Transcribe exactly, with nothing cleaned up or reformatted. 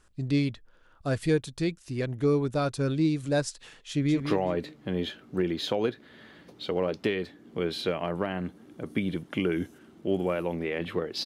Indeed, I fear to take thee and go without her leave, lest she be dried and is really solid. So what I did was uh, I ran a bead of glue all the way along the edge where it's